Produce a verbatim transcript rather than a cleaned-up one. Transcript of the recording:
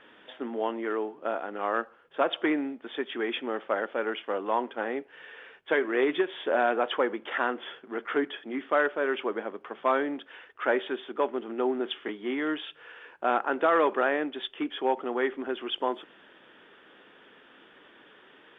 than one euro uh, an hour. So that's been the situation with firefighters for a long time. It's outrageous. Uh, that's why we can't recruit new firefighters, why we have a profound crisis. The government have known this for years. Uh, and Darragh O'Brien just keeps walking away from his responsibility.